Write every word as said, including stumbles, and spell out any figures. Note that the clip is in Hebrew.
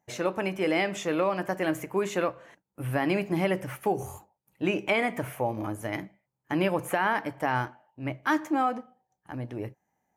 שלא פניתי אליהם, שלא נתתי להם סיכוי, שלא... ואני מתנהלת הפוך. לי אין את הפומו הזה. אני רוצה את המעט מאוד המדויק.